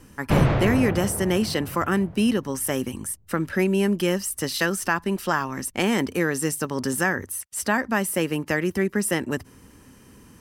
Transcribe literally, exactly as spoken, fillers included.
They're your destination for unbeatable savings. From premium gifts to show-stopping flowers and irresistible desserts. Start by saving thirty-three percent with